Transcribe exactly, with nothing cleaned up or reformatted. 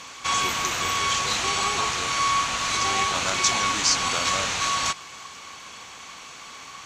기분이 변한 측면도 있습니다만